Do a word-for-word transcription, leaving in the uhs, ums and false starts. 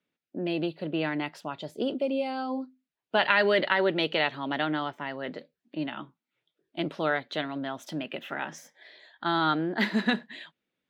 maybe could be our next Watch Us Eat video. But I would I would make it at home. I don't know if I would, you know, implore General Mills to make it for us. Um,